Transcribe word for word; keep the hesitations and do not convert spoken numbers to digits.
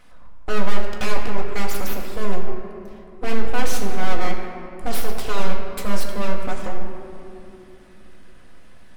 or worked out in the process of healing. One person, however, pushed the care towards growing for them.